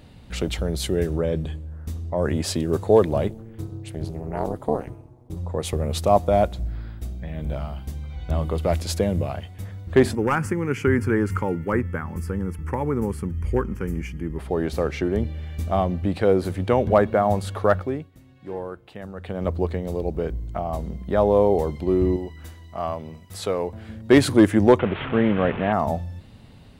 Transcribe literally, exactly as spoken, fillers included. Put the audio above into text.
Actually turns to a red R E C record light, which means that we're now recording. Of course, we're going to stop that, and uh, now it goes back to standby. Okay, so the last thing I'm going to show you today is called white balancing, and it's probably the most important thing you should do before you start shooting, um, because if you don't white balance correctly, your camera can end up looking a little bit um, yellow or blue. Um, so basically, if you look at the screen right now,